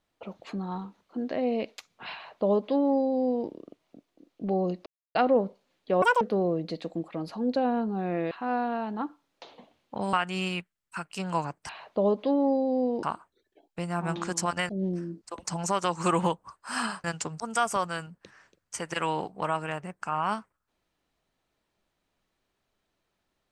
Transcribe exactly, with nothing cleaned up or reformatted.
그렇구나. 근데 너도 뭐 따로 여자들도 이제 조금 그런 성장을 하나? 어, 많이 바뀐 것 같아. 너도 왜냐하면 그 아, 전엔 음, 좀 정서적으로 는좀 혼자서는 제대로 뭐라 그래야 될까?